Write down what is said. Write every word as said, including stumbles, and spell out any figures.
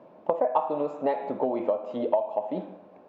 Perfect afternoon snack to go with your tea or coffee.